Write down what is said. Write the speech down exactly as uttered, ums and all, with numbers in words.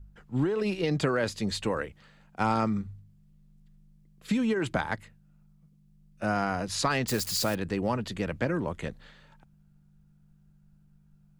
Really interesting story. Um, a few years back, uh, scientists decided they wanted to get a better look at